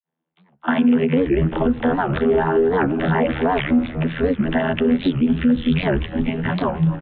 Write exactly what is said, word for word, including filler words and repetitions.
Einige Impostermaterial haben drei Flaschen, gefüllt mit einer durchsichtigen Flüssigkeit, in den Karton.